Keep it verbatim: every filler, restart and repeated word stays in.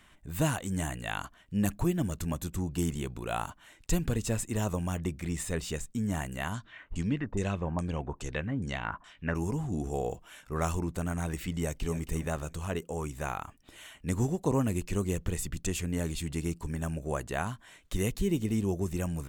Thaa inyanya na kwina matu matutungeirie mbura. Temperatures irathoma degrees Celsius inyanya, humidity irathoma mirongo kenda na inya, na ruo ruhuho rurahurutana na thibidi ya kilomita ithathatu hari o ithaa. Niguo gukorwo na gikiro gia precipitation ya gicunjĩ gia ikumi na mũgwanja kiria kirigĩrĩirwo guthira